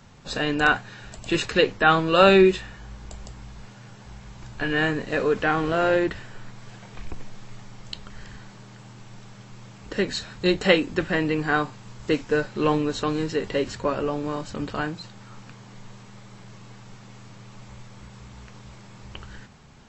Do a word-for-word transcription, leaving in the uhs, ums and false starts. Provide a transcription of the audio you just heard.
saying that, just click download, and then it will download. Takes it take depending how big the long the song is, it takes quite a long while sometimes.